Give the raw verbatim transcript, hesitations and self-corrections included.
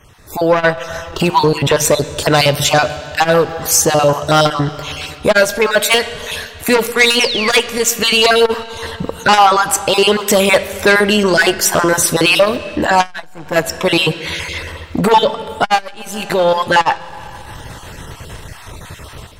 for people who just say, can I have a shout out? So, um, yeah, that's pretty much it. Feel free, like this video. Uh, let's aim to hit thirty likes on this video. Uh, I think that's pretty goal, uh, easy goal that